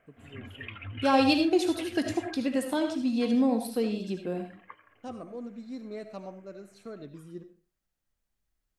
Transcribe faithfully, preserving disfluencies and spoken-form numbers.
Ya yirmi beş otuz da çok gibi de sanki bir yirmi olsa iyi gibi. Tamam, onu bir yirmiye tamamlarız. Şöyle biz yirmi